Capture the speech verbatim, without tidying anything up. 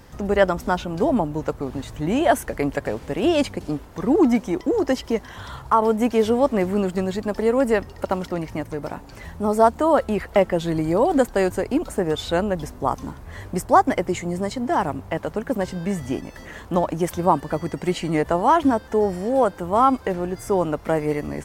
Чтобы рядом с нашим домом был такой, значит, лес, какая-нибудь такая вот речка, какие-нибудь прудики, уточки. А вот дикие животные вынуждены жить на природе, потому что у них нет выбора. Но зато их эко-жилье достается им совершенно бесплатно. Бесплатно это еще не значит даром, это только значит без денег. Но если вам по какой-то причине это важно, то вот вам эволюционно проверенные